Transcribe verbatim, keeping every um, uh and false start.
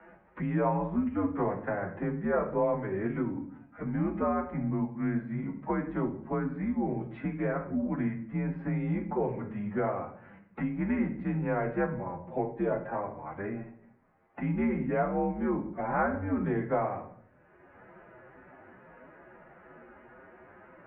ပြည်အောင်စုလွှတ်တော်ထံတင်ပြသွားမယ်လို့အမျိုးသားဒီမိုကရေစီအဖွဲ့ချုပ်ဖွဲ့စည်းပုံအခြေခံဥပဒေပြင်ဆင်ရေးကော်မတီကဒီကနေ့ကြေညာချက်မှာဖော်ပြထားပါတယ်။ဒီနေ့ရန်ကုန်မြို့ဗဟန်းမြို့နယ်က